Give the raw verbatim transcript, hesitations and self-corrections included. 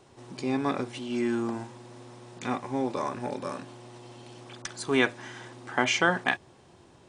gamma of U, oh, hold on, hold on. So we have pressure at